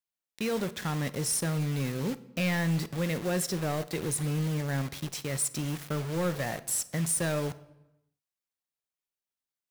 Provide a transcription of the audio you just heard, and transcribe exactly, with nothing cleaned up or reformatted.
The field of trauma is so new, and when it was developed, it was mainly around P T S D for war vets. And so